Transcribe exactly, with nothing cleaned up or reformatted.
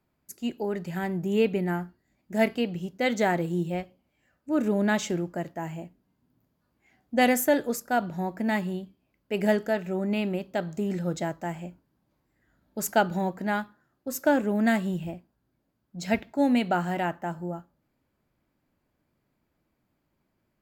उसकी ओर ध्यान दिए बिना घर के भीतर जा रही है, वो रोना शुरू करता है। दरअसल उसका भौंकना ही पिघलकर रोने में तब्दील हो जाता है। उसका भौंकना उसका रोना ही है, झटकों में बाहर आता हुआ।